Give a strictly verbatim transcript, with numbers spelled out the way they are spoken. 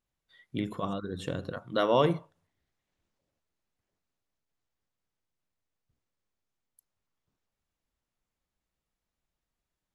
il quadro, eccetera. Da voi?